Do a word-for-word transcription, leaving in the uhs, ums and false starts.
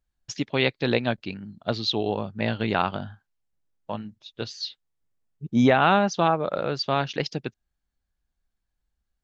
dass die Projekte länger gingen, also so mehrere Jahre. Und das, ja, es war, aber- es war schlechter